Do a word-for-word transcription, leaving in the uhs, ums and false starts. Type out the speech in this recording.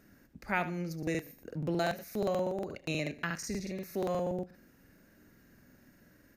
problems with blood flow and oxygen flow.